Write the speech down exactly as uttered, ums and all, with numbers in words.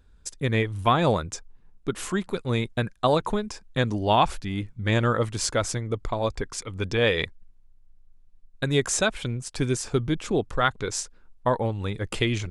in a violent, but frequently an eloquent and lofty manner of discussing the politics of the day. And the exceptions to this habitual practice are only occasional.